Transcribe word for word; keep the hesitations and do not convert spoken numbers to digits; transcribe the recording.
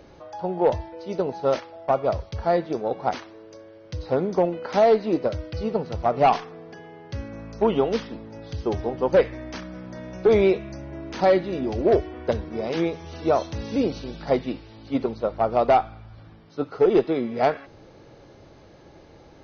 通过机动车发票开具模块成功开具的机动车发票不允许手动作废。对于开具有误等原因需要另行开具机动车发票的，是可以对原